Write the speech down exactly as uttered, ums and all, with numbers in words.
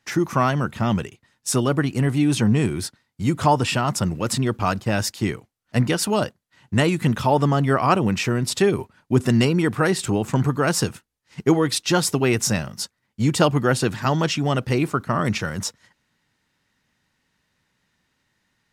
True crime or comedy, celebrity interviews or news, you call the shots on what's in your podcast queue. And guess what? Now you can call them on your auto insurance too with the Name Your Price tool from Progressive. It works just the way it sounds. You tell Progressive how much you want to pay for car insurance.